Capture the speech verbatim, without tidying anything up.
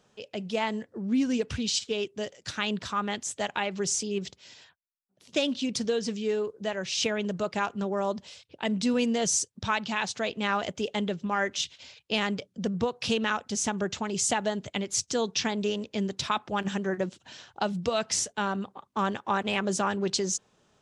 again, really appreciate the kind comments that I've received. Thank you to those of you that are sharing the book out in the world. I'm doing this podcast right now at the end of March, and the book came out December twenty-seventh, and it's still trending in the top one hundred of, of books um, on, on Amazon, which is